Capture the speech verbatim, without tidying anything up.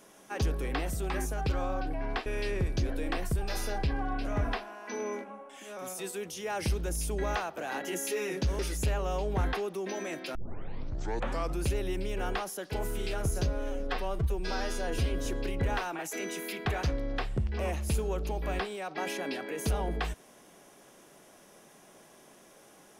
Eu tô imerso nessa droga, ei, eu tô imerso nessa droga. Preciso de ajuda sua pra descer. Hoje sela um acordo momentâneo. Todos eliminam a nossa confiança. Quanto mais a gente brigar, mais quente fica. É, sua companhia baixa minha pressão.